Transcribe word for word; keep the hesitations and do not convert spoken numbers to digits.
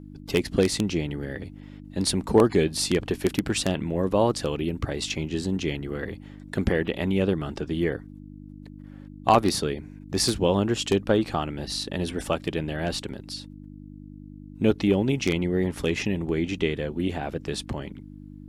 takes place in January, and some core goods see up to fifty percent more volatility in price changes in January compared to any other month of the year. Obviously, this is well understood by economists and is reflected in their estimates. Note the only January inflation and wage data we have at this point